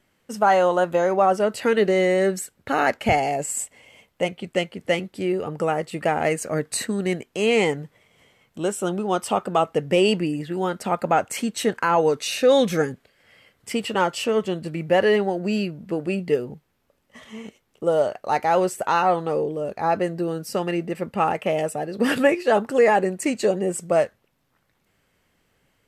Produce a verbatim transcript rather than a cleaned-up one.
This is Viola, Very Wise Alternatives podcast. Thank you, thank you, thank you. I'm glad you guys are tuning in. Listen, we want to talk about the babies. We want to talk about teaching our children, teaching our children to be better than what we, what we do. Look, like I was, I don't know. Look, I've been doing so many different podcasts. I just want to make sure I'm clear. I didn't teach on this, but